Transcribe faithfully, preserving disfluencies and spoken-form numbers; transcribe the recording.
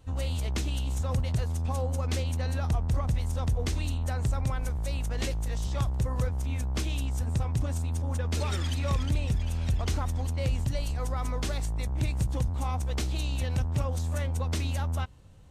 Wait a key, sold it as pole and made a lot of profits off of weed. Done someone a favour, licked a shop for a few keys, and some pussy pulled a bucky on me. A couple days later I'm arrested, pigs took half a key, and a close friend got beat up by